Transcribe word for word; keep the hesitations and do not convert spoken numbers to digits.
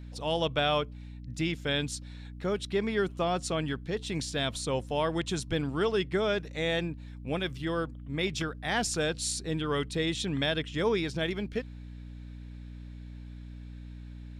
It's all about defense. Coach, give me your thoughts on your pitching staff so far, which has been really good, and one of your major assets in your rotation, Maddox Joey, is not even pitching.